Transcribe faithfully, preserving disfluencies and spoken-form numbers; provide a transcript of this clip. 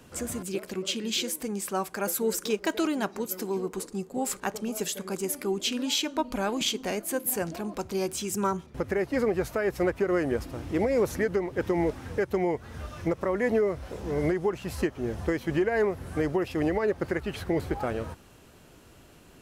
Директор училища Станислав Красовский, который напутствовал выпускников, отметив, что кадетское училище по праву считается центром патриотизма. Патриотизм здесь ставится на первое место, и мы его следуем этому, этому направлению в наибольшей степени, то есть уделяем наибольшее внимание патриотическому воспитанию.